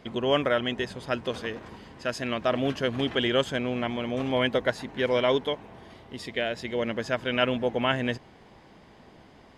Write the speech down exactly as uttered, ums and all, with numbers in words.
El Curbón realmente esos saltos se, se hacen notar mucho, es muy peligroso, en, una, en un momento casi pierdo el auto, y sí que, así que bueno, empecé a frenar un poco más en ese